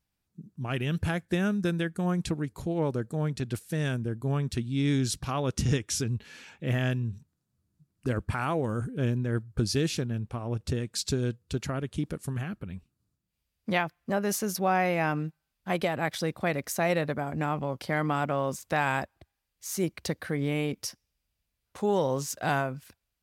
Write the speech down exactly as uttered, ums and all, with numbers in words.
might impact them, then they're going to recoil, they're going to defend, they're going to use politics and and their power and their position in politics to to try to keep it from happening. Yeah. No, this is why um, I get actually quite excited about novel care models that seek to create pools of